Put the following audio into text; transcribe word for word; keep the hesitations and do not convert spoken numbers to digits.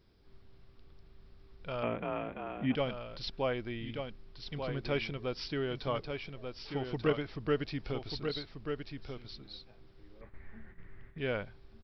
Uh, uh, you don't uh, display the you don't display implementation the of that stereotype, of that stereotype for, for, brevi for brevity purposes. For, for, brevi for brevity purposes. Yeah.